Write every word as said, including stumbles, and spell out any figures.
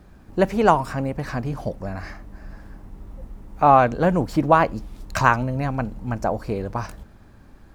และพี่ลองครั้งนี้เป็นครั้งที่หกแล้วนะเออแล้วหนูคิดว่าอีกครั้งนึงเนี่ยมันมันจะโอเคหรือเปล่า